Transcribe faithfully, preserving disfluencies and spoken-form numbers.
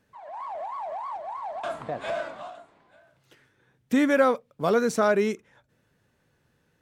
தீவிர வலதுசாரி